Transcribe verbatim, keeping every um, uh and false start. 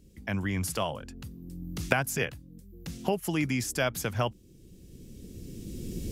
and reinstall it. That's it. Hopefully these steps have helped